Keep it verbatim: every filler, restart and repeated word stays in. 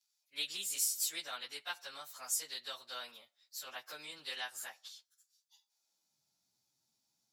L'église est située dans le département français de Dordogne, sur la commune de Larzac.